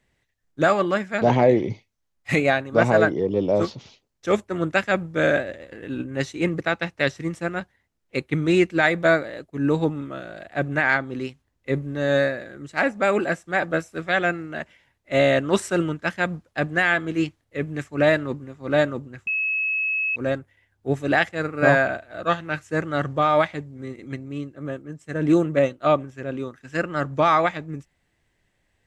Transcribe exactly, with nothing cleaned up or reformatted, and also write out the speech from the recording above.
لا والله ده فعلا. حقيقي. يعني ده مثلا حقيقي شفت للأسف. شفت منتخب آه، الناشئين بتاع تحت عشرين سنة، كمية لعيبة كلهم آه، أبناء عاملين. ابن آه، مش عايز بقى أقول أسماء، بس فعلا آه، نص المنتخب أبناء عاملين، ابن فلان وابن فلان وابن فلان. وفي الآخر صح. آه، رحنا خسرنا أربعة واحد من من مين من من سيراليون باين اه من سيراليون خسرنا أربعة واحد من